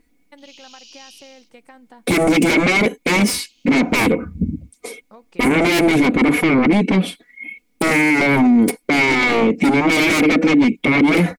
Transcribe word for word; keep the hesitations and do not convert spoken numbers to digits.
Kendrick Lamar, ¿qué hace él? ¿Qué canta? Kendrick Lamar es rapero. Okay. Es uno de mis raperos favoritos. Eh, eh, tiene una larga trayectoria